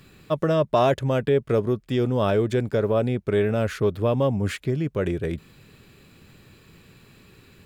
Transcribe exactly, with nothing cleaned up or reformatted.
આપણા પાઠ માટે પ્રવૃત્તિઓનું આયોજન કરવાની પ્રેરણા શોધવામાં મુશ્કેલી પડી રહી.